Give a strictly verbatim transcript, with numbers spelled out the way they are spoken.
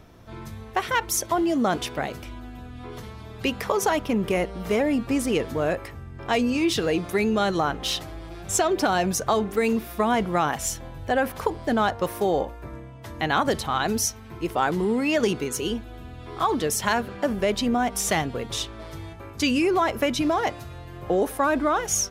Perhaps on your lunch break. Because I can get very busy at work, I usually bring my lunch. Sometimes I'll bring fried rice that I've cooked the night before. And other times, if I'm really busy, I'll just have a Vegemite sandwich. Do you like Vegemite or fried rice?